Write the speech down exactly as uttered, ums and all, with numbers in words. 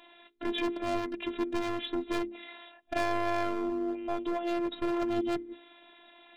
بتشوفها بتشوف الدنيا ماشية ازاي، والموضوع يعني بصراحة بيجيب